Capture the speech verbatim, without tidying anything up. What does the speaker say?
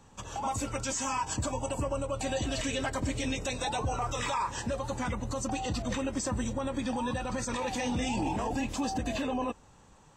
My temperature's high, coming with the flow, I know I kill the industry, and I can pick anything that I want off the lie. Never compatible, cause I be intricate, wanna be sorry, you wanna be the one that I face, I know they can't leave me. No, they twist, they can kill them on the